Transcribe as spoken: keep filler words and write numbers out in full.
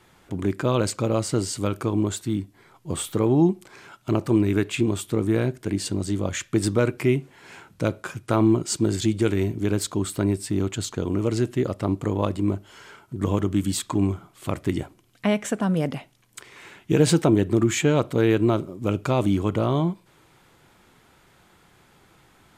republika, ale skládá se z velkého množství ostrovů a na tom největším ostrově, který se nazývá Špicberky, tak tam jsme zřídili vědeckou stanici Jihočeské univerzity a tam provádíme dlouhodobý výzkum v Arktidě. A jak se tam jede? Jede se tam jednoduše a to je jedna velká výhoda.